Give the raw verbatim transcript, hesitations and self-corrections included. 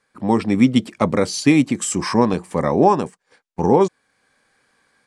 можно видеть образцы этих сушеных фараонов, прозванных